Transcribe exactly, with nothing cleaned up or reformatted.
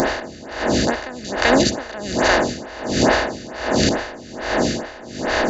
Да, конечно, нравится.